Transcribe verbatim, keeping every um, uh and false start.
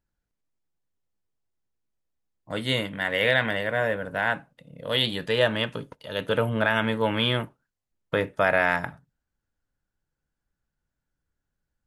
Oye, me alegra, me alegra de verdad. Eh, Oye, yo te llamé, pues, ya que tú eres un gran amigo mío, pues para,